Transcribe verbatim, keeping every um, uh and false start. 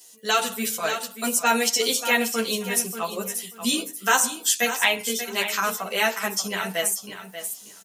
lautet wie folgt. Und zwar möchte ich gerne von Ihnen wissen, Frau Rutz, wie, was schmeckt eigentlich in der K V R-Kantine am besten?